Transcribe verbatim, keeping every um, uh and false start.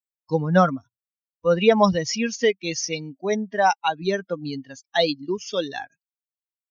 Como norma, podríamos decirse que se encuentra abierto mientras hay luz solar.